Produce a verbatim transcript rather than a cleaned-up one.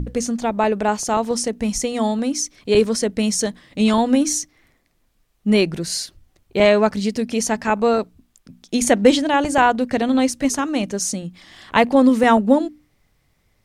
Você pensa no trabalho braçal, você pensa em homens, e aí você pensa em homens negros. E aí eu acredito que isso acaba... Isso é bem generalizado, querendo ou não, esse pensamento, assim. Aí quando vem algum